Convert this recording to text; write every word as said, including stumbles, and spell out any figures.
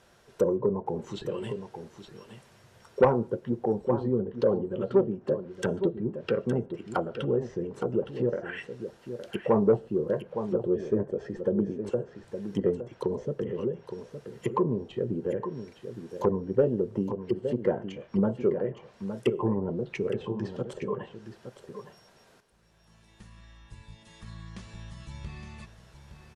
tolgono confusione. Tolgono confusione. Quanta più confusione togli dalla tua vita, tanto più permetti alla tua essenza di affiorare. E quando affiora, la tua essenza si stabilizza, diventi consapevole e cominci a vivere con un livello di efficacia maggiore e con una maggiore soddisfazione.